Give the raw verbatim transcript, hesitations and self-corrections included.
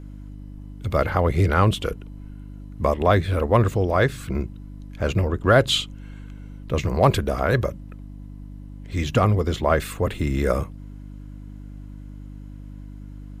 about how he announced it, about life. He's had a wonderful life and has no regrets, doesn't want to die, but he's done with his life what he uh,